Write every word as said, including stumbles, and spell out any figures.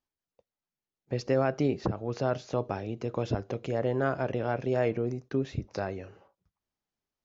Beste bati saguzar zopa egiteko saltokiarena harrigarria iruditu zitzaion.